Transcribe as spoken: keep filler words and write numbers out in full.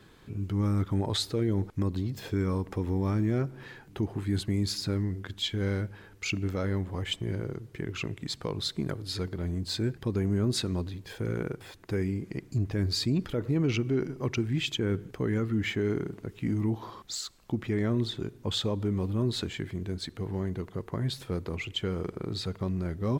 była taką ostoją modlitwy o powołania. Tuchów jest miejscem, gdzie przybywają właśnie pielgrzymki z Polski, nawet z zagranicy, podejmujące modlitwę w tej intencji. Pragniemy, żeby oczywiście pojawił się taki ruch skupiający osoby modlące się w intencji powołań do kapłaństwa, do życia zakonnego,